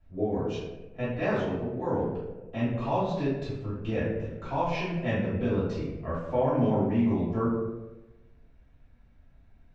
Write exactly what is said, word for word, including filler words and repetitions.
Wars had dazzled the world and caused it to forget that caution and nobility are far more regal virtues